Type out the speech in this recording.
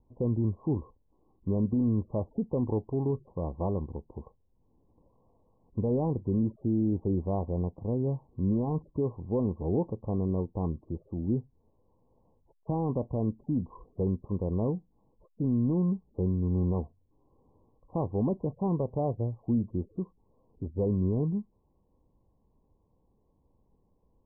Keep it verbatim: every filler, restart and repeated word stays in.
andiny folo ny andininy fahafito amby roapolo sy fahavalo amby roapolo. Indray andro dia nisy vehivavy anankiray niantsika eo afovoan'ny vahoaka ka nanao tamin'i Jesoa hoe sambatra ny kibo izay mitondranao sy ny nono izay nononao. Fa vao maika sambatra aza hoy Jesoa izay mihaino